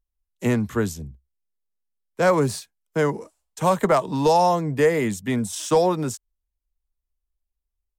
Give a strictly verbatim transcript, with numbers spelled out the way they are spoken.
in prison. That was, talk about long days being sold in the